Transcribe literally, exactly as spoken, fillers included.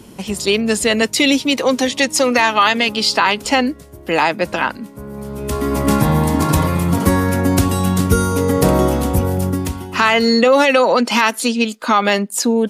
Leben, das wir natürlich mit Unterstützung der Räume gestalten. Bleibe dran! Hallo, hallo und herzlich willkommen zu